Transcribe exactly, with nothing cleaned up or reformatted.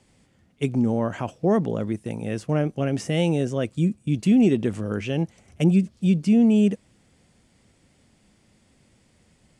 ignore how horrible everything is. What I'm what I'm saying is, like, you you do need a diversion, and you you do need